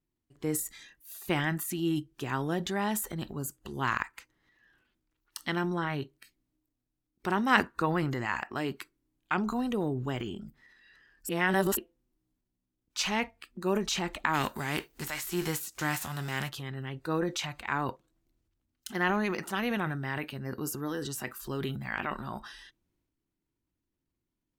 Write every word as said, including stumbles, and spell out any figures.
this fancy gala dress and it was black. And I'm like, but I'm not going to that. Like, I'm going to a wedding. And I was like, check, go to check out, right? Because I see this dress on a mannequin and I go to check out. And I don't even, it's not even on a mannequin. It was really just like floating there. I don't know.